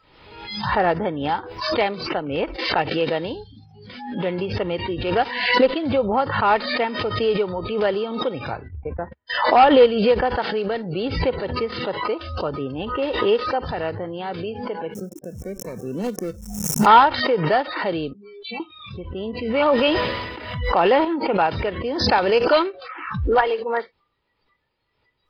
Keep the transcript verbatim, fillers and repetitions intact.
हरा धनिया स्टेम समेत काटिएगा नहीं, डंडी समेत लीजिएगा, लेकिन जो बहुत हार्ड स्टेम होती है, जो मोटी वाली है, उनको निकाल लीजिएगा। और ले लीजिएगा तकरीबन बीस से पच्चीस पत्ते पुदीने के। एक कप हरा धनिया, बीस से पच्चीस पत्ते पुदीने के, आठ से दस हरी मिर्चें, ये तीन चीजें हो गई। कॉलर है, उनसे बात करती हूँ। अस्सलाम वालेकुम। वालेकुम अस्सलाम।